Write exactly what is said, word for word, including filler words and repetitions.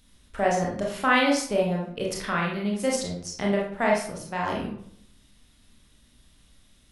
present the finest thing of its kind in existence, and of priceless value.